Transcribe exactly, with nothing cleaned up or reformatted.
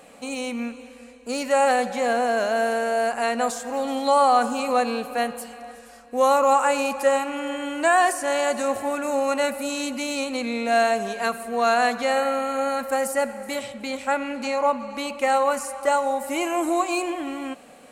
إذا جاء نصر الله والفتح ورأيت الناس يدخلون في دين الله أفواجا فسبح بحمد ربك واستغفره إن